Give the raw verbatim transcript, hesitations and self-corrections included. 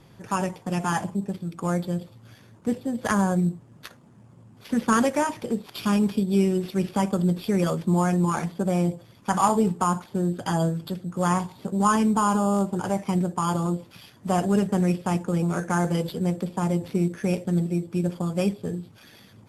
product that I bought. I think this is gorgeous. This is, um, Sysonograph is trying to use recycled materials more and more. So they have all these boxes of just glass wine bottles and other kinds of bottles that would have been recycling or garbage, and they've decided to create them in these beautiful vases.